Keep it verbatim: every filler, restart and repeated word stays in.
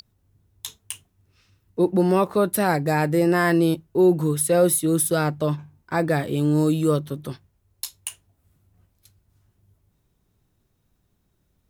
Okpomọkụ taa ga-adị naanị ogo Celsius atọ, a ga-enwe oyi ụtụtụ.